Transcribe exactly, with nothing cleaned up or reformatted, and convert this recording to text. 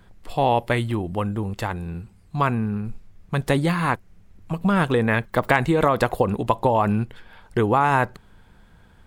พอไปอยู่บนดวงจันทร์มันมันจะยากมากๆเลยนะกับการที่เราจะขนอุปกรณ์หรือว่า